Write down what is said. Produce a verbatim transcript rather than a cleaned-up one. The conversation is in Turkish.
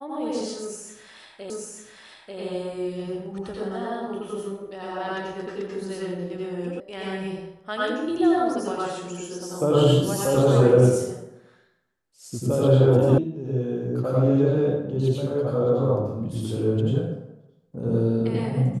on yaşınız e, e, muhtemelen otuzun veya belki de kırk üzerinde bilmiyorum. Yani hangi ilanımıza başvurursanız staj, staj evet. Staj evet. E, kariyere geçme kararı aldım bir süre önce. E, evet.